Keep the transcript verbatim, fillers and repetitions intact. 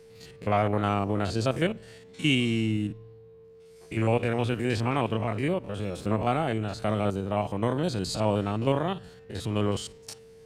va a dar buena, buena sensación. Y, y luego tenemos el fin de semana otro partido, pues esto no para, hay unas cargas de trabajo enormes. El sábado en Andorra es uno de los